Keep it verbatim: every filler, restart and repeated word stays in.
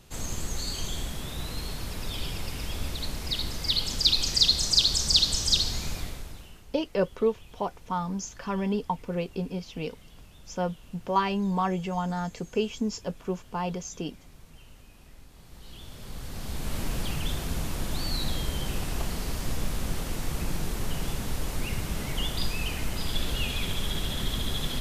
Egg-approved pot farms currently operate in Israel, supplying marijuana to patients approved by the state.